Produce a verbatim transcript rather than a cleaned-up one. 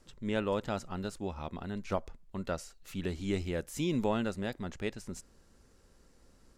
mehr Leute als anderswo haben einen Job. Und dass viele hierher ziehen wollen, das merkt man spätestens